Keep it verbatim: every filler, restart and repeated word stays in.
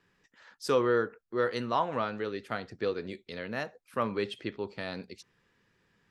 So we're we're in long run really trying to build a new internet from which people can